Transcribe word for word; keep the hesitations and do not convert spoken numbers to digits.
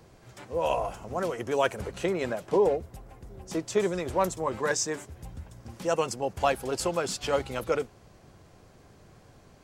Oh, I wonder what you'd be like in a bikini in that pool. See, two different things. One's more aggressive, the other one's more playful. It's almost joking. I've got to